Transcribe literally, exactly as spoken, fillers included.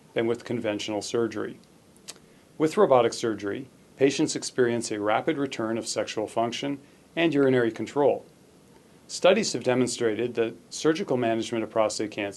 than with conventional surgery. With robotic surgery, patients experience a rapid return of sexual function and urinary control. Studies have demonstrated that surgical management of prostate cancer